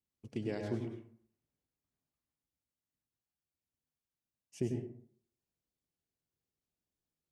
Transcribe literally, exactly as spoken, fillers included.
Tortilla azul. Sí.